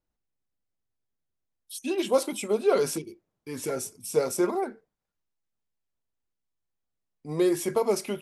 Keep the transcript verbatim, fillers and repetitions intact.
Si, je vois ce que tu veux dire, et c'est et c'est assez, c'est assez vrai. Mais c'est pas parce que